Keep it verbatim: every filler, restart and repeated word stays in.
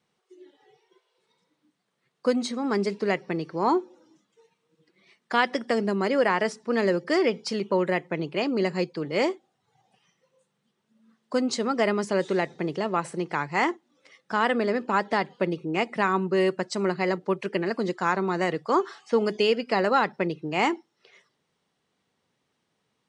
கொஞ்சமாக மஞ்சள் தூள் ஆட் பண்ணிக்குவோம். காரத்துக்கு தகுந்த மாதிரி ஒரு அரை ஸ்பூன் அளவுக்கு ரெட் சில்லி பவுடர் ஆட் பண்ணிக்கிறேன், மிளகாய் தூள். கொஞ்சமாக கரம் மசாலா தூள் ஆட் பண்ணிக்கலாம் வாசனைக்காக. காரம் எல்லாமே பார்த்து ஆட் பண்ணிக்கோங்க. கிராம்பு பச்சை மிளகாய் எல்லாம் போட்டிருக்கனால கொஞ்சம் காரமாக தான் இருக்கும். ஸோ உங்கள் தேவைக்கு அளவு ஆட் பண்ணிக்கோங்க.